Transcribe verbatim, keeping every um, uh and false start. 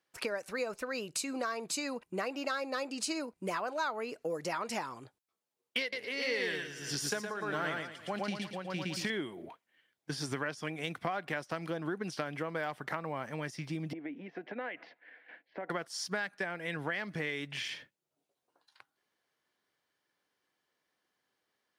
Care at three oh three, two nine two, nine nine nine two, now in Lowry or downtown. It is December ninth, twenty twenty-two. This is the Wrestling Incorporated podcast. I'm Glenn Rubenstein, joined by Alfred Kanawa, N Y C Demon Diva Isa. Tonight, let's talk about SmackDown and Rampage.